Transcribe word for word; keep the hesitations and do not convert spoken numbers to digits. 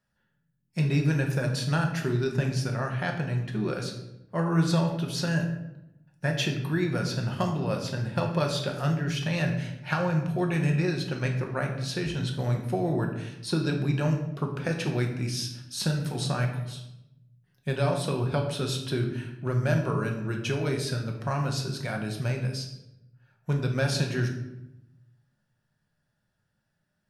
And even if that's not true, the things that are happening to us are a result of sin. That should grieve us and humble us and help us to understand how important it is to make the right decisions going forward so that we don't perpetuate these sinful cycles. It also helps us to remember and rejoice in the promises God has made us. When the messengers